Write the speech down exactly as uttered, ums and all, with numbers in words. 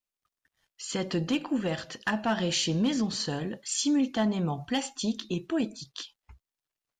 Cette découverte apparaît chez Maisonseul simultanément plastique et poétique.